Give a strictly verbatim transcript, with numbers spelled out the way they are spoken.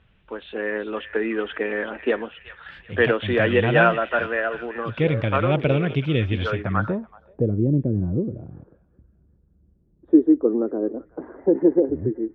pues eh, los pedidos que hacíamos. Pero sí, ayer ya a la tarde algunos... ¿Qué encadenada? Perdona, ¿qué quiere decir exactamente? ¿Te lo habían encadenado? Sí, sí, con una cadena. sí, sí.